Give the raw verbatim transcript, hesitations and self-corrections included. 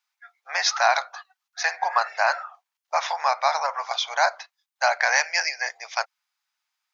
Més tard, sent comandant, va formar part del professorat de l'Acadèmia d'Infanteria.